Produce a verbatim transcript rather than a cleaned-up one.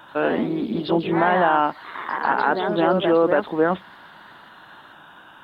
Euh, ils, ils ont du mal à, à, à trouver un job, à trouver un